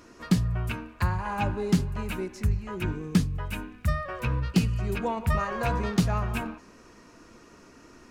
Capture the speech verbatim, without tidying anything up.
I will give it to you if you want my loving charm.